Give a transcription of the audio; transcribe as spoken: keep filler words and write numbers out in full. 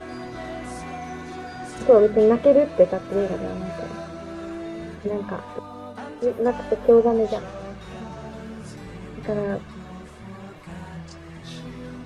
そう、別に泣けるって歌ってる映画ではないけど。なんか、泣くと興ざめじゃん。だから、